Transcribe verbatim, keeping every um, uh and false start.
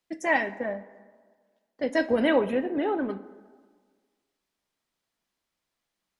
在对对，在国内我觉得没有那么